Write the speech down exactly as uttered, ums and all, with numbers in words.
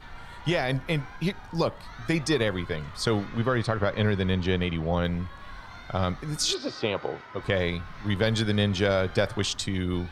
Yeah, and, and he, look, they did everything. So we've already talked about Enter the Ninja in eighty-one. Um, it's just a sample, okay? Revenge of the Ninja, Death Wish two,